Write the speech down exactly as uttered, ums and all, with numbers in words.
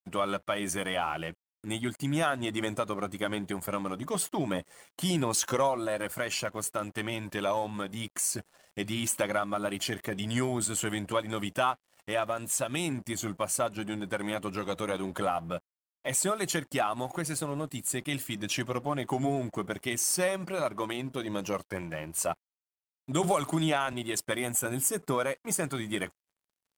al paese reale. Negli ultimi anni è diventato praticamente un fenomeno di costume. Chi non scrolla e refrescia costantemente la home di X e di Instagram alla ricerca di news su eventuali novità e avanzamenti sul passaggio di un determinato giocatore ad un club? E se non le cerchiamo, queste sono notizie che il feed ci propone comunque, perché è sempre l'argomento di maggior tendenza. Dopo alcuni anni di esperienza nel settore, mi sento di dire